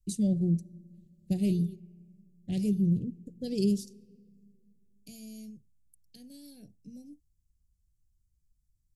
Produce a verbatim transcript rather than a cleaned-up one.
مش موجودة، فحلو عجبني. انت تختاري ايه؟ آم، انا ممكن